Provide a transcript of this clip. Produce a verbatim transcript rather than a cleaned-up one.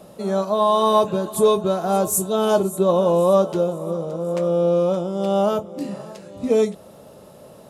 یه آب تو به اصغر دادم،